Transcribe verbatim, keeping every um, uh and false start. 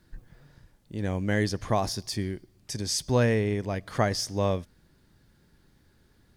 you know, marries a prostitute to display like Christ's love.